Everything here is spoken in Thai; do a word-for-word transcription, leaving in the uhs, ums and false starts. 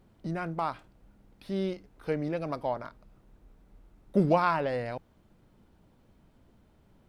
อีนั่นป่ะที่เคยมีเรื่องกันมาก่อนอะกูว่าแล้ว